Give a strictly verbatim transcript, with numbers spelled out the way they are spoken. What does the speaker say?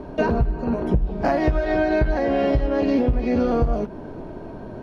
Everybody wanna ride me, make it, make it go.